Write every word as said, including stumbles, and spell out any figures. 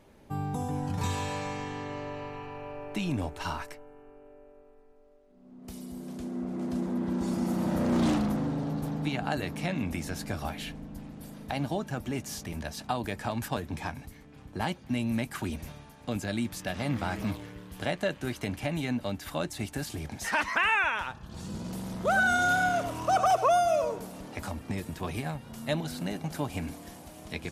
Dino Park. Wir alle kennen dieses Geräusch. Ein roter Blitz, dem das Auge kaum folgen kann. Lightning McQueen, unser liebster Rennwagen, brettert durch den Canyon und freut sich des Lebens. Er kommt nirgendwo her, er muss nirgendwo hin. Er gibt